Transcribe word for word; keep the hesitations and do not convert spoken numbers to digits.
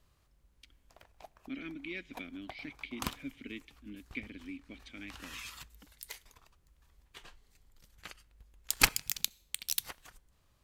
Mae'r amgueddfa mewn llecyn hyfryd yn y gerddi botanegol.